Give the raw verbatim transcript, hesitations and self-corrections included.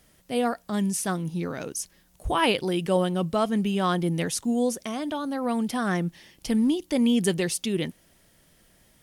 They are unsung heroes, quietly going above and beyond in their schools and on their own time to meet the needs of their students.